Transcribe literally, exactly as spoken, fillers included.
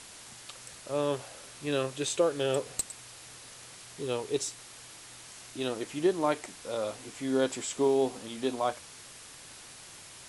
uh, you know, just starting out, you know, it's, you know, if you didn't like, uh, if you were at your school and you didn't like